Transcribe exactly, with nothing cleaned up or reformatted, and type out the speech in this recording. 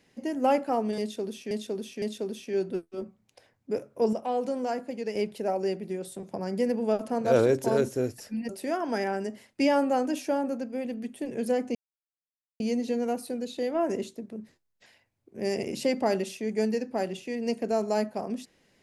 de like almaya çalışıyor, çalışıyor, çalışıyordu. Ve aldığın like'a göre ev kiralayabiliyorsun falan. Gene bu vatandaşlık Evet, puanı evet, evet. atıyor ama yani bir yandan da şu anda da böyle bütün özellikle yeni jenerasyonda şey var ya işte bu e, şey paylaşıyor, gönderi paylaşıyor, ne kadar like almış.